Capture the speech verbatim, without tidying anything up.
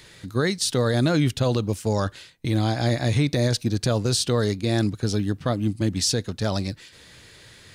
Great story. I know you've told it before. You know, I, I hate to ask you to tell this story again because of your, you may be sick of telling it.